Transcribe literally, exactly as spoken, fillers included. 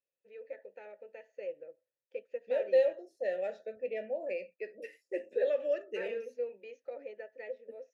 viu o que estava acontecendo? O que, que você faria? Meu Deus do céu, acho que eu queria morrer. Porque, pelo amor de Deus. Aí os zumbis correndo atrás de você.